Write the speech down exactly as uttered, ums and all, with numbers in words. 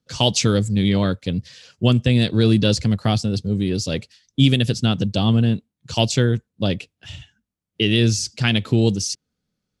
culture of New York. And one thing that really does come across in this movie is like, even if it's not the dominant culture, like it is kind of cool to see